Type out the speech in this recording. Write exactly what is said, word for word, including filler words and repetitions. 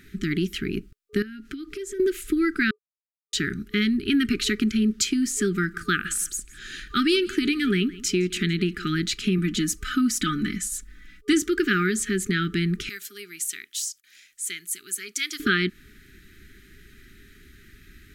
thirty-three. The book is in the foreground and in the picture contain two silver clasps. I'll be including a link to Trinity College Cambridge's post on this. This book of ours has now been carefully researched, since it was identified